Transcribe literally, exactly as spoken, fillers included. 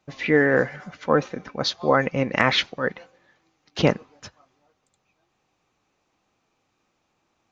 Fuhrer Forsyth was born in Ashford, Kent.